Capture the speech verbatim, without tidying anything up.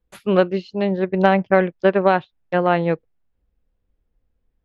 Aslında düşününce bir nankörlükleri var. Yalan yok.